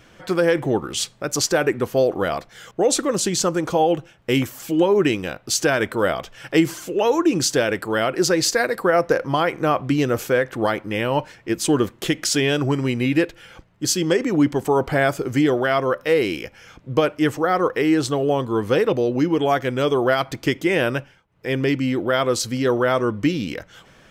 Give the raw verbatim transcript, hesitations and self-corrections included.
To the headquarters. That's a static default route. We're also going to see something called a floating static route. A floating static route is a static route that might not be in effect right now. It sort of kicks in when we need it. You see, maybe we prefer a path via router A, but if router A is no longer available, we would like another route to kick in and maybe route us via router B.